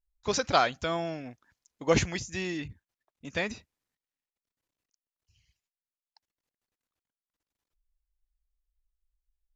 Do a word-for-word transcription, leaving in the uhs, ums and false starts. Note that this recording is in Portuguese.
concentrar. Então, eu gosto muito de... Entende?